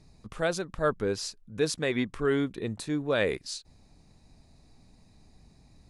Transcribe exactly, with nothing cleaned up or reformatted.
present purpose, this may be proved in two ways.